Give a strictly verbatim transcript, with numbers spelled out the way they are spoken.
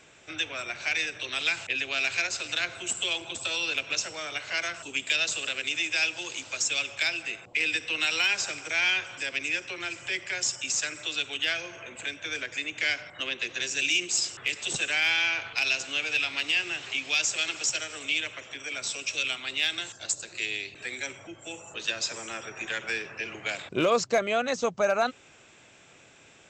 de Guadalajara y de Tonalá. El de Guadalajara saldrá justo a un costado de la Plaza Guadalajara, ubicada sobre Avenida Hidalgo y Paseo Alcalde. El de Tonalá saldrá de Avenida Tonaltecas y Santos de Gollado, enfrente de la Clínica noventa y tres del I M S S. Esto será a las nueve de la mañana. Igual se van a empezar a reunir a partir de las ocho de la mañana hasta que tenga el cupo, pues ya se van a retirar de, del lugar. Los camiones operarán